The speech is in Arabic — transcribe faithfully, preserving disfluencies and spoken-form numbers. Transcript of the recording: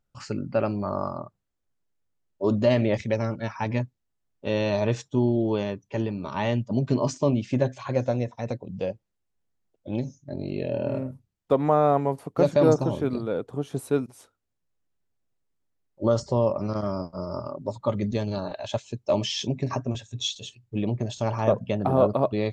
الشخص ده لما قدامي يا اخي بعيد عن اي حاجه، آه، عرفته واتكلم معاه، انت ممكن اصلا يفيدك في حاجه تانية في حياتك قدام. فاهمني يعني آه، مم. طب ما ما كده بتفكرش فيها كده مصلحه تخش قدام. ال... تخش السيلز؟ والله يا اسطى انا آه، بفكر جدا ان انا اشفت، او مش ممكن حتى ما شفتش تشفيت، واللي ممكن اشتغل حاجه طب بجانب ه... المجال ه... الطبيعي